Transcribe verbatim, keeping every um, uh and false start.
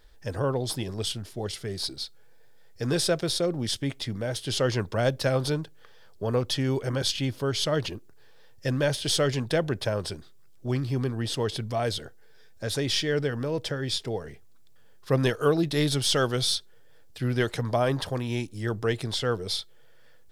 and hurdles the enlisted force faces. In this episode, we speak to Master Sergeant Brad Townsend, one oh two M S G First Sergeant, and Master Sergeant Deborah Townsend, Wing Human Resource Advisor, as they share their military story. From their early days of service through their combined twenty-eight year break in service,